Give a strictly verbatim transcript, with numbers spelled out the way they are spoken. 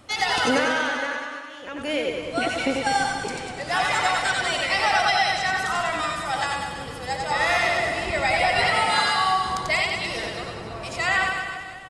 No, no, I'm good.